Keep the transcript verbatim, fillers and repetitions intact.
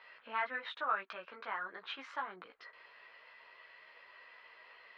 He had her story taken down and she signed it.